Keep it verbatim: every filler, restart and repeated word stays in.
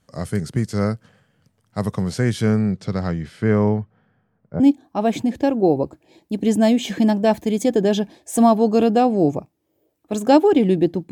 I think speak to her, have a conversation, tell her how you feel. Овощных торговок, не признающих иногда авторитета даже самого городового. В разговоре любят упомянуть